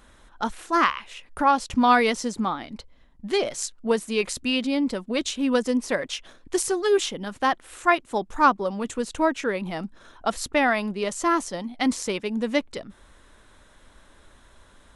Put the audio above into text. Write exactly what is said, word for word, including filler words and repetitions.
A flash crossed Marius's mind. This was the expedient of which he was in search, the solution of that frightful problem which was torturing him, of sparing the assassin and saving the victim.